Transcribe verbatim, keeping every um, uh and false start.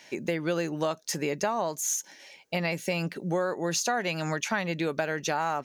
They really look to the adults. And I think we're we're starting and we're trying to do a better job